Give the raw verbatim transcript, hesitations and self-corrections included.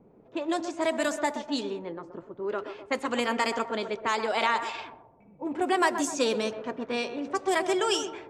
che non ci sarebbero stati figli nel nostro futuro. Senza voler andare troppo nel dettaglio, era un problema di seme, capite? Il fatto era che lui